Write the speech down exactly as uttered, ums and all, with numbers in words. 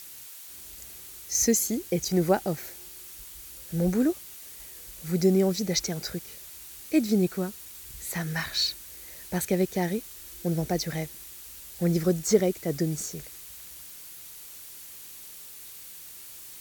Ceci est une voix off. Mon boulot ? Vous donner envie d'acheter un truc. Et devinez quoi ? Ça marche. Parce qu'avec Carré, on ne vend pas du rêve. On livre direct à domicile.